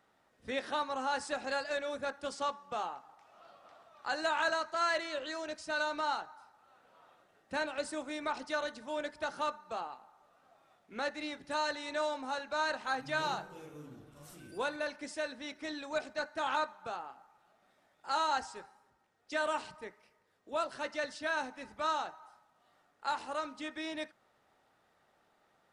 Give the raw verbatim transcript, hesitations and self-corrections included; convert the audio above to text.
في خمرها سحر الأنوثة تصبى، ألا على طاري عيونك سلامات، تنعس في محجر جفونك تخبى، مدري بتالي نومها البارحة جات ولا الكسل في كل وحدة تعبى. آسف جرحتك والخجل شاهد إثبات، أحرم جبينك